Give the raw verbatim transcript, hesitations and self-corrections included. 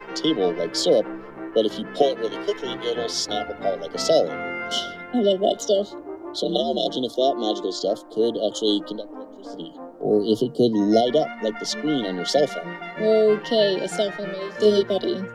table like syrup, but if you pull it really quickly, it'll snap apart like a solid. I love that stuff. So now imagine if that magical stuff could actually conduct electricity, or if it could light up like the screen on your cell phone. Okay, a cell phone is Dilly Buddy.